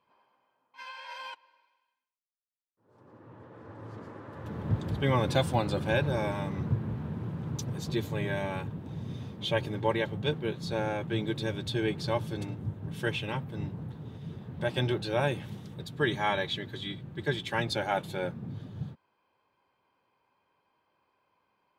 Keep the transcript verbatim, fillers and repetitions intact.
It's been one of the tough ones I've had. Um, it's definitely uh, shaking the body up a bit, but it's uh, been good to have the two weeks off and refreshing up and back into it today. It's pretty hard actually because you because you train so hard for